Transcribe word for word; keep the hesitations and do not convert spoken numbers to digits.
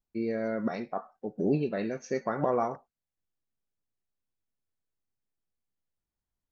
Thì ờ, bạn tập một buổi như vậy nó sẽ khoảng bao lâu?